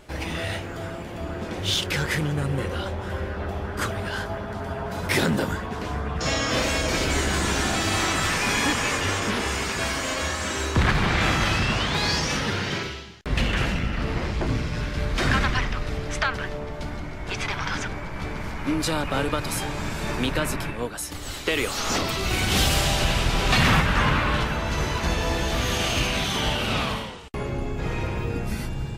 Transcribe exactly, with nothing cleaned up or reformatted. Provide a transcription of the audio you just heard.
比較になんねえな。これがガンダム。カタパルトスタンバイ。いつでもどうぞ。んじゃあバルバトス、三日月オーガス出るよ。